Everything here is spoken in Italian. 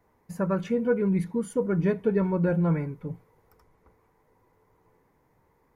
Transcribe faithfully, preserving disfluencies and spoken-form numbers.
È stata al centro di un discusso progetto di ammodernamento.